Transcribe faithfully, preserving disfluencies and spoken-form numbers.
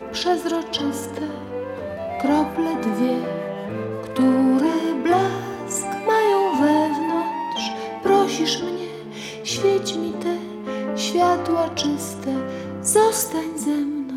Przezroczyste krople dwie, które blask mają wewnątrz. Prosisz mnie, świeć mi te światła czyste, zostań ze mną.